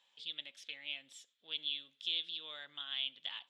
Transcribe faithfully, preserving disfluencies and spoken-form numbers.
human experience when you give your mind that